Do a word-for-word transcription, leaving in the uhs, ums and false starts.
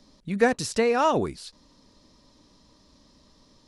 You got to stay always.